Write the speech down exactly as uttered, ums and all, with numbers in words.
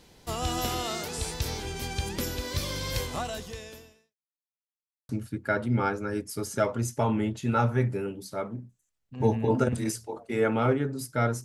Ficar demais na rede social, principalmente navegando, sabe? Por conta disso, porque a maioria dos caras